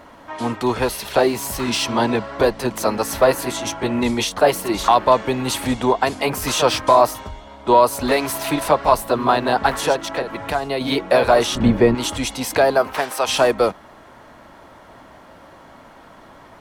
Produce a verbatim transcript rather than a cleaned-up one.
Und du hörst fleißig meine Battles an, das weiß ich, ich bin nämlich dreißig. Aber bin nicht wie du ein ängstlicher Spaß. Du hast längst viel verpasst, denn meine Einzigartigkeit wird keiner je erreichen. Wie wenn ich durch die Skyline-Fensterscheibe